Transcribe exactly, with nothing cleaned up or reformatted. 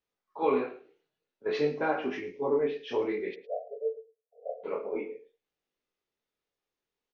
Kohler presenta sus informes sobre investigaciones en antropoides.